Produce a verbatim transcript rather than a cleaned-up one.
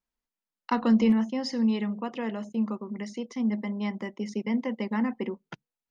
A continuación se unieron cuatro de los cinco congresistas independientes disidentes de Gana Perú.